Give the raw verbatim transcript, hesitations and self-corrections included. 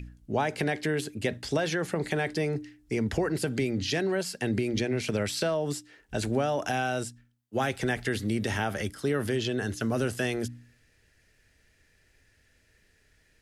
why connectors get pleasure from connecting, the importance of being generous and being generous with ourselves, as well as why connectors need to have a clear vision and some other things.